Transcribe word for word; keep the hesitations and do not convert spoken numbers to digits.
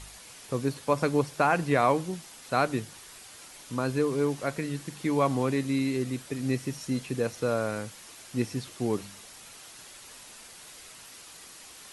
Talvez tu possa gostar de algo, sabe? Mas eu, eu acredito que o amor, ele, ele pre- necessite dessa, desse esforço.